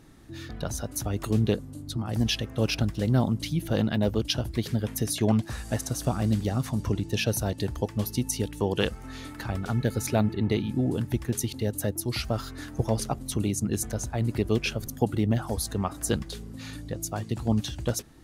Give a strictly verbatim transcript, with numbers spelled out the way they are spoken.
Das hat zwei Gründe. Zum einen steckt Deutschland länger und tiefer in einer wirtschaftlichen Rezession, als das vor einem Jahr von politischer Seite prognostiziert wurde. Kein anderes Land in der E U entwickelt sich derzeit so schwach, woraus abzulesen ist, dass einige Wirtschaftsprobleme hausgemacht sind. Der zweite Grund, das